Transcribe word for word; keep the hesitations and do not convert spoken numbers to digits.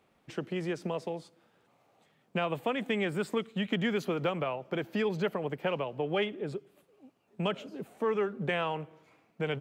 trapezius muscles. Now the funny thing is, this look, you could do this with a dumbbell, but it feels different with a kettlebell. The weight is much further down than a